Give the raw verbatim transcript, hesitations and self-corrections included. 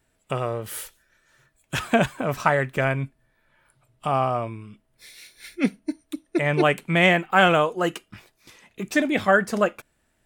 of of Hired Gun. Um, and like, man, I don't know, like, it's gonna be hard to like